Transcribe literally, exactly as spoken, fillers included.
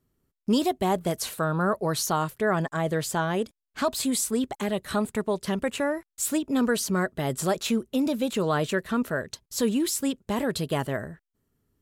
Need a bed that's firmer or softer on either side? Helps you sleep at a comfortable temperature? Sleep Number Smart Beds let you individualize your comfort, so you sleep better together.